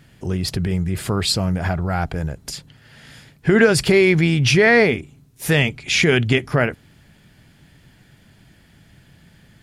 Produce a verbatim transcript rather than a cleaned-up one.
least to being the first song that had rap in it. Who does K V J think should get credit?